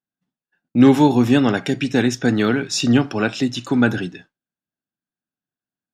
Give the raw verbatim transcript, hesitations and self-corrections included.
Novo revient dans la capitale espagnole, signant pour l'Atlético Madrid.